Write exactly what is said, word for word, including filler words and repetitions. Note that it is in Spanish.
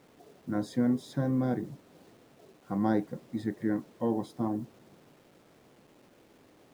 Nació en Saint Mary, Jamaica y se crio en August Town.